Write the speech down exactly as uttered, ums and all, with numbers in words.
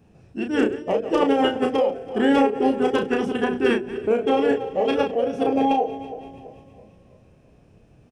ఇది అత్యామ కింద three not two కింద కేసులు కట్టి పెట్టాలి. అలాగే పరిశ్రమల్లో